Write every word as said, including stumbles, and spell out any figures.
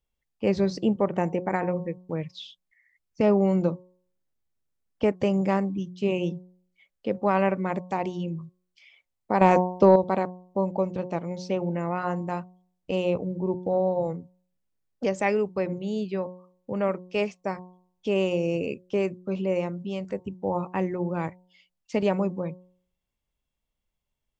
que eso es importante para los refuerzos. Segundo, que tengan D J, que puedan armar tarima para todo, para con- contratar, no sé, una banda, eh, un grupo, ya sea grupo de millo, una orquesta, que, que pues le dé ambiente tipo a- al lugar. Sería muy bueno.